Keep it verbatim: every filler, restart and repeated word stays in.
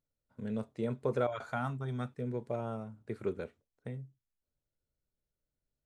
Menos tiempo trabajando y más tiempo para disfrutar. ¿Sí?